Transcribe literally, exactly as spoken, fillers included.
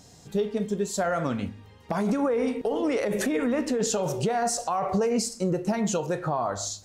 take him to the ceremony. By the way, only a few liters of gas are placed in the tanks of the cars.